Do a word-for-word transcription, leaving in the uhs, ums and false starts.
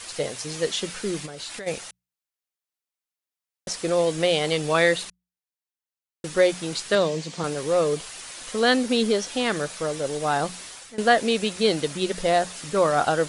circumstances that should prove my strength. Ask an old man in wire breaking stones upon the road to lend me his hammer for a little while, and let me begin to beat a path to Dora out of